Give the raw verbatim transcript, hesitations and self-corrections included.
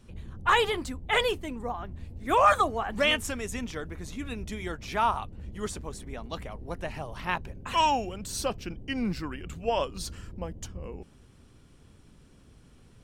I didn't do anything wrong. You're the one. Ransom who... is injured because you didn't do your job. You were supposed to be on lookout. What the hell happened? Oh, and such an injury it was. My toe.